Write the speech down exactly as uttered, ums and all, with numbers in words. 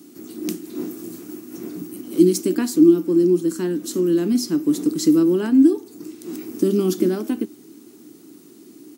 En este caso no la podemos dejar sobre la mesa puesto que se va volando, entonces no nos queda otra que